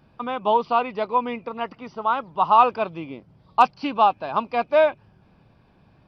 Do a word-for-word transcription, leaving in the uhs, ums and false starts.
में बहुत सारी जगहों में इंटरनेट की सेवाएं बहाल कर दी गई, अच्छी बात है। हम कहते हैं